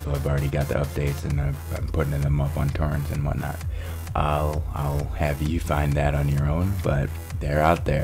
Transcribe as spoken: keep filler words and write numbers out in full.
So I've already got the updates and I've, I'm putting them up on torrents and whatnot. I'll I'll have you find that on your own, but they're out there.